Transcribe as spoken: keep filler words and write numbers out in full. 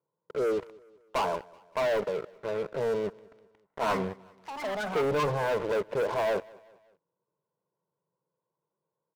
a file, file base, right? And um, so you don't have like to have